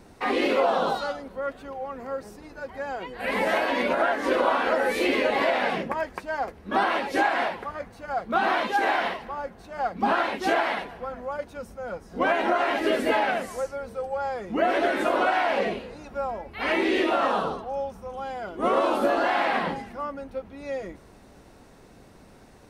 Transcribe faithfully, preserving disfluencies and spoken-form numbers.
Evil! Setting virtue on her seat again! Setting virtue on her seat again! Mic check! Mic check! Mic check! Mic check! Mic check! Mic check! When righteousness! When righteousness! Withers away! Withers away! Evil! And evil! Rules the land! Rules the land! We come into being!